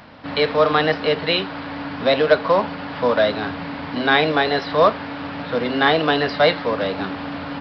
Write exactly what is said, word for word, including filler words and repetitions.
ए four minus ए three value रखो four आएगा, nine minus four sorry nine minus five four आएगा।